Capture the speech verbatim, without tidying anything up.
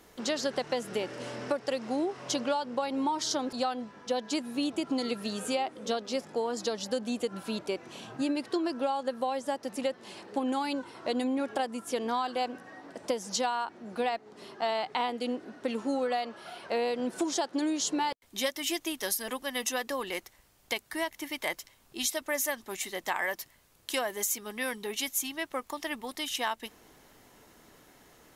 gjashtëdhjetë e pesë ditë, për të regu që gratë bëjnë më shumë, janë gjatë gjithë vitit në lëvizje, gjatë gjithë kohës, gjatë çdo dite të vitit. Jemi këtu me gra dhe vajza të cilët punojnë në mënyrë tradicionale, të zgja, grep, endin, pëlhuren, në fushat ndryshme. Gjatë të gjithë ditës në rrugën e Gjuadolit, tek ky aktivitet ishte prezent për qytetarët. Kjo edhe si mënyrë ndërgjegjësimi për kontributin që japin